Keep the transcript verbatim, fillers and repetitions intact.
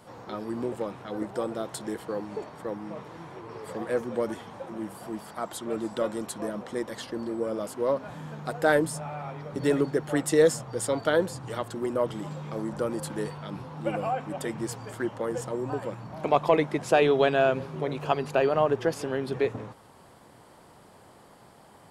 and we move on. And we've done that today from from from everybody. We've we've absolutely dug in today and played extremely well as well. At times, it didn't look the prettiest, but sometimes you have to win ugly, and we've done it today. And you know, we take these three points and we move on. And my colleague did say when um, when you come in today, when oh, the dressing room's a bit